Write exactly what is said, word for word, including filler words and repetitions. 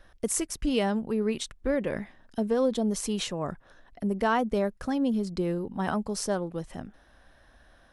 At six p m we reached Burdur, a village on the seashore, and the guide there claiming his due, my uncle settled with him.